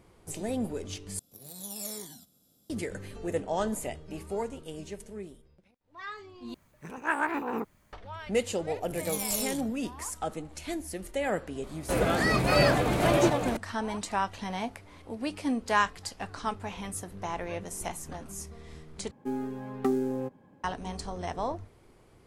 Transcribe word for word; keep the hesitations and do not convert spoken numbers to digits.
language behavior with an onset before the age of three. Mitchell will undergo ten weeks of intensive therapy at U C L A. When children come into our clinic, we conduct a comprehensive battery of assessments to developmental level,